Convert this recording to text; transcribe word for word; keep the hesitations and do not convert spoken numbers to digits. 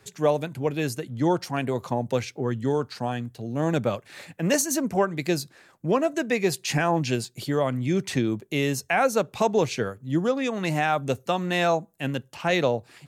relevant to what it is that you're trying to accomplish or you're trying to learn about. And this is important because one of the biggest challenges here on YouTube is, as a publisher, you really only have the thumbnail and the title.